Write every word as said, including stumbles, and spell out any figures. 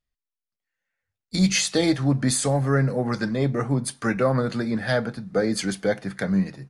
Each state would be sovereign over the neighborhoods predominantly inhabited by its respective community.